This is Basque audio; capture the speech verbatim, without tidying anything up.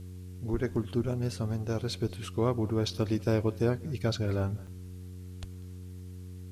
Gure kulturan ez omen da errespetuzkoa burua estalita egotea ikasgelan.